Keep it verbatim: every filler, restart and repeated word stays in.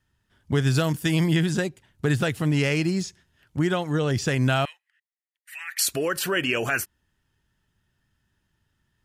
with his own theme music, but it's like from the eighties. We don't really say no. Fox Sports Radio has